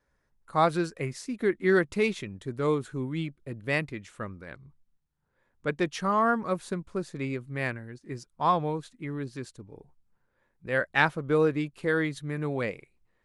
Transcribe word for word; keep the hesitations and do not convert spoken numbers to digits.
causes a secret irritation to those who reap advantage from them. But the charm of simplicity of manners is almost irresistible. Their affability carries men away,